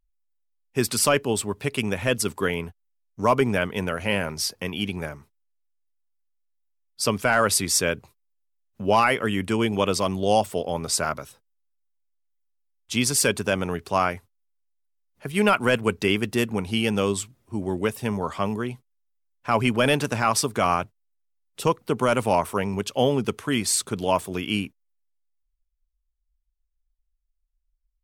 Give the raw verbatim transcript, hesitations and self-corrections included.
His disciples were picking the heads of grain, rubbing them in their hands, and eating them. Some Pharisees said, "Why are you doing what is unlawful on the Sabbath?" Jesus said to them in reply, "Have you not read what David did when he and those who were with him were hungry? How he went into the house of God, took the bread of offering which only the priests could lawfully eat,